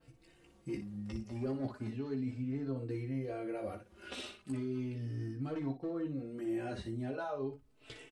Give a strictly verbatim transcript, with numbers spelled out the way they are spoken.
Eh, digamos que yo elegiré dónde iré a grabar. El Mario Cohen me ha señalado